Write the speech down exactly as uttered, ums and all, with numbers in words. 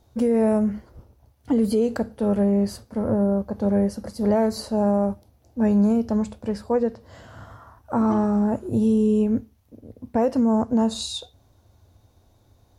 людей, которые, которые сопротивляются войне и тому, что происходит. И поэтому наш